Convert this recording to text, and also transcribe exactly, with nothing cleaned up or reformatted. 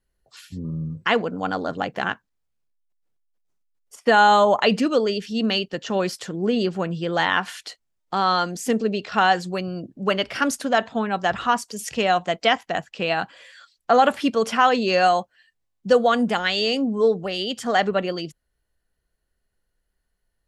Hmm. I wouldn't want to live like that. So I do believe he made the choice to leave when he left, um, simply because when when it comes to that point of that hospice care, of that deathbed care, a lot of people tell you the one dying will wait till everybody leaves.